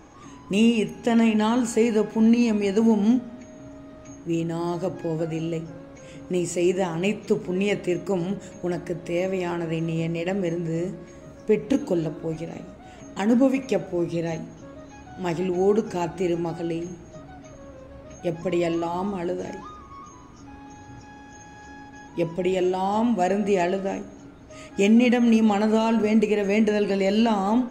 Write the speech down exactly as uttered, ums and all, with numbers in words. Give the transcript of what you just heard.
நீ இத்தனை நாள் செய்த புண்ணியம் எதுவும் வீணாக போவதில்லை. நீ செய்த அனைத்து புண்ணியத்திற்கும் உனக்கு தேவையானதை நீ என்னிடமிருந்து பெற்றுக்கொள்ளப் போகிறாய், அனுபவிக்கப் போகிறாய். மகிழ்வோடு காத்திரு மகளே. எப்படியெல்லாம் அழுதாய், எப்படியெல்லாம் வருந்தி அழுதாய். என்னிடம் நீ மனதால் வேண்டுகிற வேண்டுதல்கள் எல்லாம்